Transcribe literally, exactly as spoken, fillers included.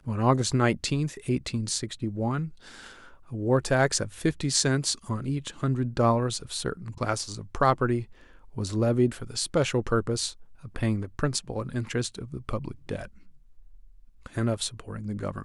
On August nineteenth, eighteen sixty-one, a war tax of fifty cents on each hundred dollars of certain classes of property was levied for the special purpose of paying the principal and interest of the public debt and of supporting the government.